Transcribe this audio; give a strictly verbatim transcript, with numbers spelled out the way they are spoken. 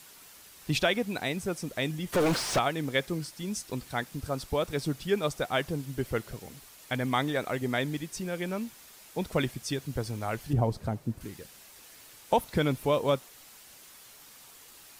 Die steigenden Einsatz- und Einlieferungszahlen im Rettungsdienst und Krankentransport resultieren aus der alternden Bevölkerung, einem Mangel an Allgemeinmedizinerinnen und qualifiziertem Personal für die Hauskrankenpflege. Oft können vor Ort